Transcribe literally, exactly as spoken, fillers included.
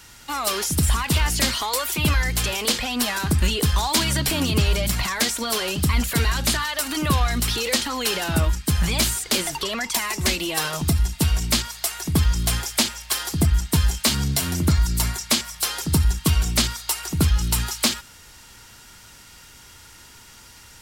Host, podcaster Hall of Famer Danny Pena, the always opinionated Paris Lilly, and from outside of the norm, Peter Toledo. This is Gamertag Radio.